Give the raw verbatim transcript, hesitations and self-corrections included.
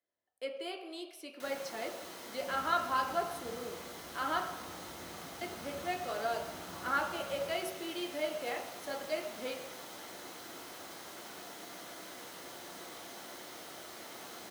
एतेक नीक सिखबैत छथि जे अहाँ भागवत सुनू, अहाँक भेटबे करत, अहाँके एकैस पीढ़ी धरिके सदगति भेट